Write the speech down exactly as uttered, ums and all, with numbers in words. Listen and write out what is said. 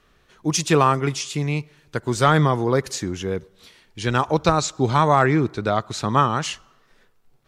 Učiteľ angličtiny takú zaujímavú lekciu, že, že na otázku how are you, teda ako sa máš,